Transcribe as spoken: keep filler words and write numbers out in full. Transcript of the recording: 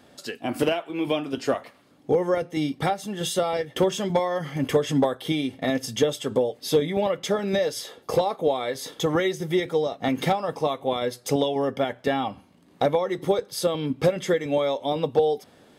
And for that, we move on to the truck. We're over at the passenger side, torsion bar and torsion bar key, and its adjuster bolt. So you want to turn this clockwise to raise the vehicle up and counterclockwise to lower it back down. I've already put some penetrating oil on the bolt.